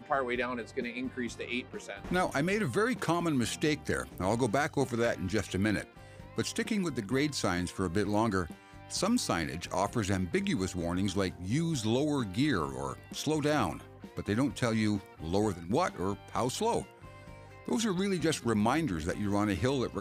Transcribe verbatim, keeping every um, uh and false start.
Partway down, it's going to increase to eight percent. Now, I made a very common mistake there. I'll go back over that in just a minute. But sticking with the grade signs for a bit longer, some signage offers ambiguous warnings like use lower gear or slow down, but they don't tell you lower than what or how slow. Those are really just reminders that you're on a hill that